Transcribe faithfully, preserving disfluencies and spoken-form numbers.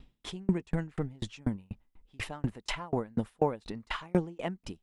King returned from his journey, he found the tower in the forest entirely empty.